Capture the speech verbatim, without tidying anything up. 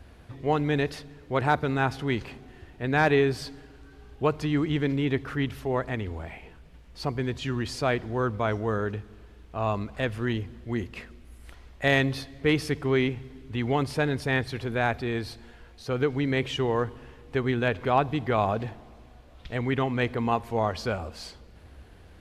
one minute what happened last week, and that is, what do you even need a creed for anyway? Something that you recite word by word um, every week. And basically, the one-sentence answer to that is, so that we make sure that we let God be God and we don't make him up for ourselves.